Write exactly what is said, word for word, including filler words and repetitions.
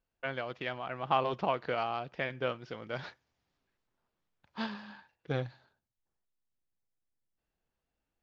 人聊天嘛，什么 Hello Talk 啊、Tandem 什么的。对，